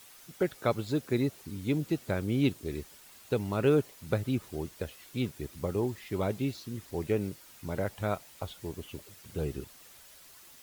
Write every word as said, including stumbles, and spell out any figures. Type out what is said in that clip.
پٮ۪ٹھ قبضہٕ کٔرِتھ یِم تہِ تعمیٖر کٔرِتھ تہٕ مرٲٹھۍ بحری فوج تشکیل دِتھ بڑھوو شیواجی سٕنٛدِ فوجن مراٹھا اثر و رسوخُک دٲیرٕ۔